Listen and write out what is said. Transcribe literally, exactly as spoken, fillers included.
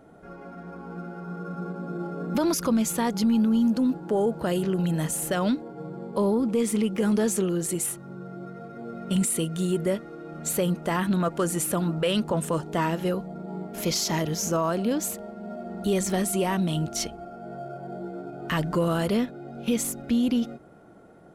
Vamos começar diminuindo um pouco a iluminação ou desligando as luzes. Em seguida, sentar numa posição bem confortável, fechar os olhos e esvaziar a mente. Agora, respire